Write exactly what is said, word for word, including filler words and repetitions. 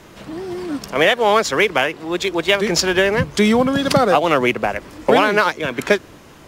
I mean, everyone wants to read about it. Would you Would you ever do, consider doing that? Do you want to read about it? I want to read about it. Really? I want to know, you know, because